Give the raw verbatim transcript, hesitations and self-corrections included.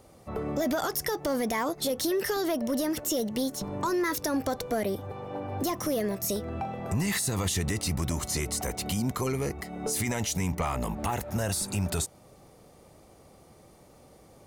Lebo ocko povedal, že kýmkoľvek budem chcieť byť, on ma v tom podporí. Ďakujem, oci. Nech sa vaše deti budú chcieť stať kýmkoľvek, s finančným plánom Partners im to